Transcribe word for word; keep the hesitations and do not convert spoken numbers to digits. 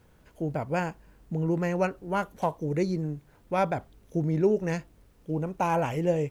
กูแบบว่ามึงรู้ไหมว่าว่าพอกูได้ยินว่าแบบกูมีลูกนะกูน้ำตาไหลเลย